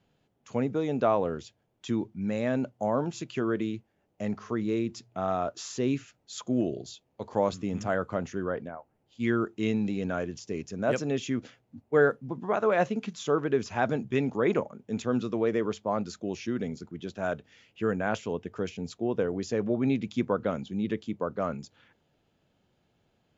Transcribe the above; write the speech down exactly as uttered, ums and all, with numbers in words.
twenty billion dollars to man armed security and create uh, safe schools across mm-hmm. the entire country right now here in the United States. And that's yep. an issue where, by the way, I think conservatives haven't been great on in terms of the way they respond to school shootings. Like we just had here in Nashville at the Christian school there. We say, well, we need to keep our guns. We need to keep our guns.